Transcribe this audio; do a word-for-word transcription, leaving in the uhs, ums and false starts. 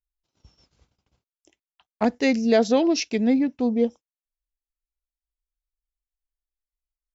отель для золушки на ютубе